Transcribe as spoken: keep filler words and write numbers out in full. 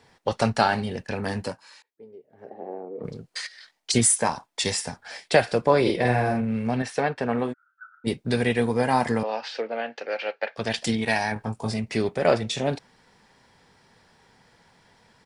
ottanta anni letteralmente. Quindi ehm, ci sta, ci sta. Certo, poi ehm, onestamente non l'ho visto, dovrei recuperarlo assolutamente per, per poterti dire qualcosa in più, però sinceramente